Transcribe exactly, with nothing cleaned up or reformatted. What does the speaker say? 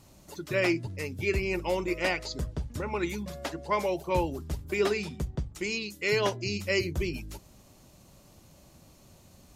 today and get in on the action. Remember to use the promo code BLEAV, B L E A V.